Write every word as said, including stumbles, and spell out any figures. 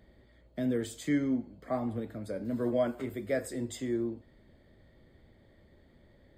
And there's two problems when it comes out. Number one, if it gets into